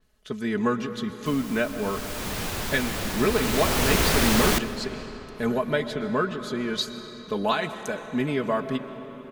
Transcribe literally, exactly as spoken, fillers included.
of the Emergency Food Network, and really what makes it emergency. And what makes it emergency is the life that many of our people